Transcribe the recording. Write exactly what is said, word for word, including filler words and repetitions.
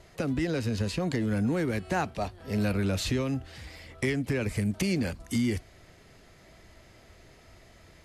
También la sensación que hay una nueva etapa en la relación entre Argentina y Estados Unidos.